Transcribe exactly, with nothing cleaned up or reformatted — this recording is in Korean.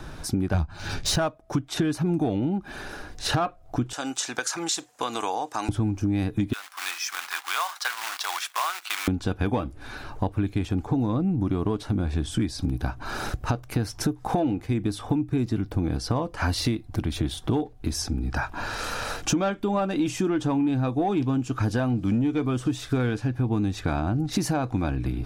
습니다. 샵 구칠삼공, 샵 구칠삼공 번으로 방송 중에 의견 보내주시면 되고요. 짧은 문자 오십 원, 긴 문자 백 원, 어플리케이션 콩은 무료로 참여하실 수 있습니다. 팟캐스트 콩 케이비에스 홈페이지를 통해서 다시 들으실 수도 있습니다. 주말 동안의 이슈를 정리하고 이번 주 가장 눈여겨볼 소식을 살펴보는 시간, 시사구말리.